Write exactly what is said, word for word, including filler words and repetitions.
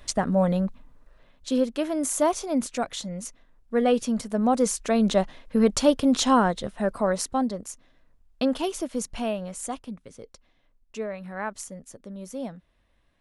that morning. She had given certain instructions relating to the modest stranger who had taken charge of her correspondence, in case of his paying a second visit during her absence at the museum.